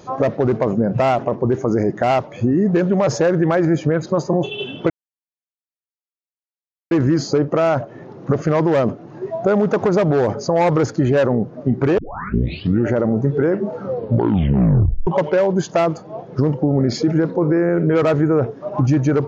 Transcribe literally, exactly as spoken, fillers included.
para poder pavimentar, para poder fazer recap e dentro de uma série de mais investimentos que nós estamos previstos aí para o final do ano. Então é muita coisa boa. São obras que geram emprego, gera muito emprego. O papel do Estado, junto com o município, é poder melhorar a vida, o dia a dia da